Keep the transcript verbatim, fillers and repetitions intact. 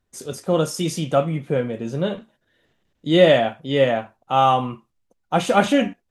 It's, it's called a C C W permit, isn't it? Yeah, yeah. Um, I should I should